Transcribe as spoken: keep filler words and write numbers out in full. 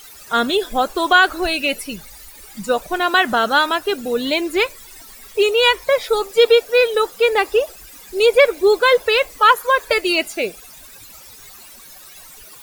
আমি হতবাক হয়ে গেছি যখন আমার বাবা আমাকে বললেন যে তিনি একটা সবজি বিক্রির লোককে নাকি নিজের গুগল পের পাসওয়ার্ডটা দিয়েছে।